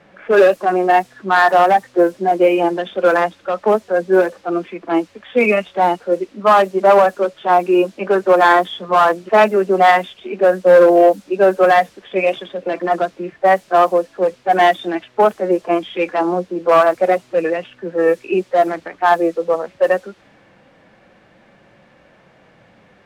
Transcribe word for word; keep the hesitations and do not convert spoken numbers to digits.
fölött, aminek már a legtöbb megye ilyen besorolást kapott, a zöld tanúsítvány szükséges, tehát hogy vagy beoltottsági igazolás, vagy felgyógyulást igazoló igazolás szükséges, esetleg negatív teszt ahhoz, hogy bemelsenek sporttevékenységre, moziba, keresztelőesküvők, éttermekbe, kávézóba vagy szeretut.